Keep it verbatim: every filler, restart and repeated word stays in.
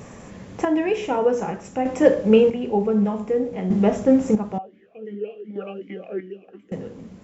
Thundery showers are expected mainly over northern and western Singapore in the late morning and early afternoon.